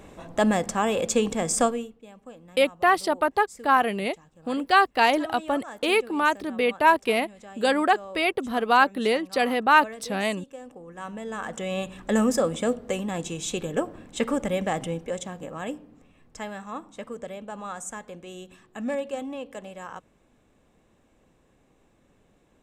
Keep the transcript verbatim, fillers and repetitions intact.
एकटा शपथक कारणे हुनका काल्हि अपन एकमात्र बेटाकेँ गरुड़क पेट भरबाक लेल चढ़यबाक छनि।